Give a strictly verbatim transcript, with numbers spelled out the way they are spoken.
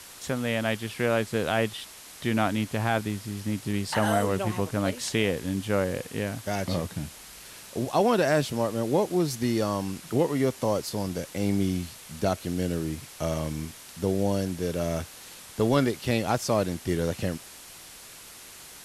recently, and I just realized that I just do not need to have these. These need to be somewhere oh, where people can like see it and enjoy it. Yeah. Gotcha. Oh, okay. I wanted to ask you, Mark, man, what was the um, what were your thoughts on the Amy documentary? Um, the one that uh, the one that came. I saw it in theaters. I can't.